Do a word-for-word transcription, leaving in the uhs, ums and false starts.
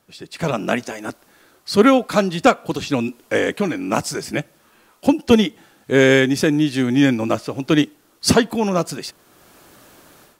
そして力になりたいな、それを感じた今年の、えー、去年の夏ですね。本当に、えー、にせんにじゅうにねんの夏は本当に最高の夏でした。